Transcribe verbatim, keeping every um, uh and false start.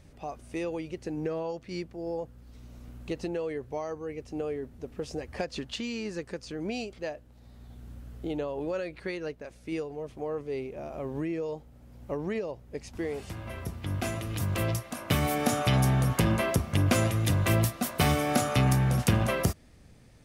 pop feel where you get to know people, get to know your barber, get to know your the person that cuts your cheese, that cuts your meat. That, you know, we want to create like that feel, more more of a uh, a real a real experience.